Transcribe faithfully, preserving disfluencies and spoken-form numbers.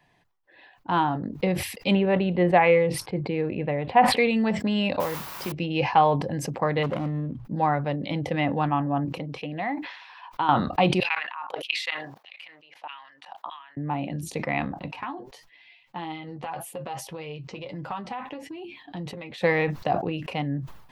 Um, if anybody desires to do either a test reading with me or to be held and supported in more of an intimate one-on-one container, um, I do have an application that can be found on my Instagram account. And that's the best way to get in contact with me and to make sure that we can